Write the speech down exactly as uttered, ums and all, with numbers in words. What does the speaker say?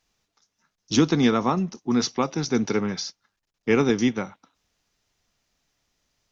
Jo tenia davant unes plates d'entremès: era de vida.